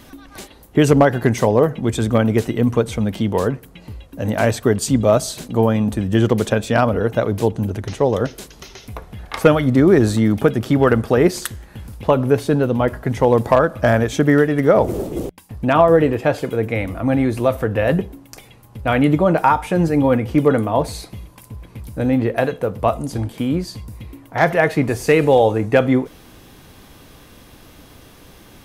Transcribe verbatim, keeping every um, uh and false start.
Here's a microcontroller, which is going to get the inputs from the keyboard, and the I squared C bus going to the digital potentiometer that we built into the controller. So then what you do is you put the keyboard in place, plug this into the microcontroller part, and it should be ready to go. Now we're ready to test it with a game. I'm going to use Left four Dead. Now I need to go into options and go into keyboard and mouse. Then I need to edit the buttons and keys. I have to actually disable the W